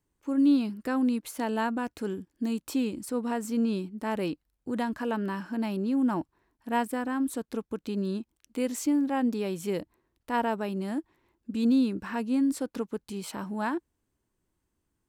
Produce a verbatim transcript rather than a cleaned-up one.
पुरनि गावनि फिसाला बाथुल नैथि संभाजीनि दारै उदां खालामना होनायनि उनाव, राजाराम छत्रपतिनि देरसिन रान्दि आइजो ताराबाइनो बिनि भागिन छत्रपति शाहुआ